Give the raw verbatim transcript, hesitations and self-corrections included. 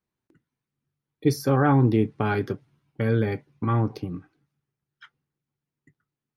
It is surrounded by the Belek Mountain.